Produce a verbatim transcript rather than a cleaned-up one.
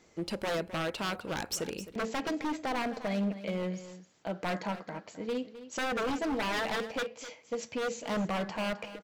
to play a Bartók Rhapsody. The second piece that I'm playing is a Bartók Rhapsody. So the reason why I picked this piece and Bartók